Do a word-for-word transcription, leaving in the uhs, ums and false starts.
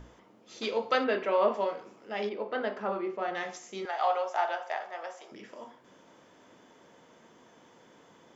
he opened the drawer for like he opened the cupboard before and I've seen like all those others that I've never seen before